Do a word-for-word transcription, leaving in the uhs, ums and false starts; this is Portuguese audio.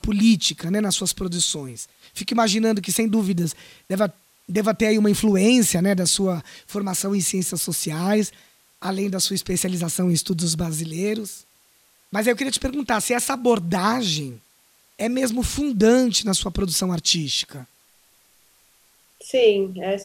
política, né, nas suas produções. Fico imaginando que, sem dúvidas, deva, deva ter aí uma influência, né, da sua formação em ciências sociais, além da sua especialização em estudos brasileiros. Mas eu queria te perguntar se essa abordagem é mesmo fundante na sua produção artística. Sim, é